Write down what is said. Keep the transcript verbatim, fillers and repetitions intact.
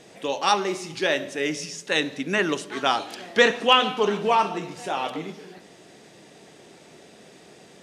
alle esigenze esistenti nell'ospedale per quanto riguarda i disabili,